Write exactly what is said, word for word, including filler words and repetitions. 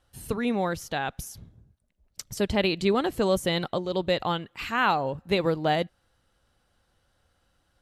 three more steps. So Teddy, do you want to fill us in a little bit on how they were led?